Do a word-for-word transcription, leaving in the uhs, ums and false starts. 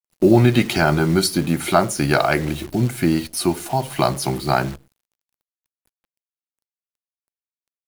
Ohne die Kerne müsste die Pflanze ja eigentlich unfähig zur Fortpflanzung sein.